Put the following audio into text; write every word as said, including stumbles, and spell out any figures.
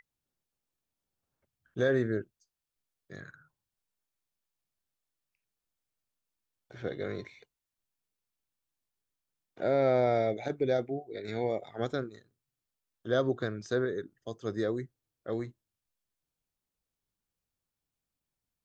لاري بيرد. يعني اتفاق جميل. أه بحب لعبه، يعني هو عامة يعني لعبه كان سابق الفترة دي أوي أوي.